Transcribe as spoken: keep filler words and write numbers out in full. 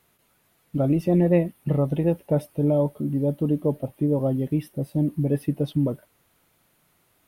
Galizian ere, Rodríguez Castelaok gidaturiko Partido Galleguista zen berezitasun bakarra.